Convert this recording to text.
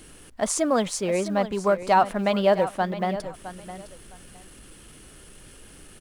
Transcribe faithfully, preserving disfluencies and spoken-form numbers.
A similar series might be worked out for many other fundamentals.